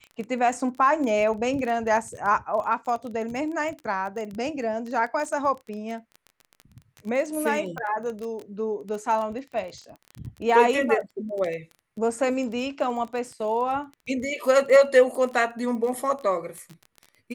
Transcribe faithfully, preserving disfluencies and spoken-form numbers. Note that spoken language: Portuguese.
que tivesse um painel bem grande, a, a, a foto dele mesmo na entrada, ele bem grande, já com essa roupinha, mesmo Sim. na entrada do, do, do salão de festa. E Tô aí como é. Você me indica uma pessoa... Indico, eu, eu tenho o contato de um bom fotógrafo.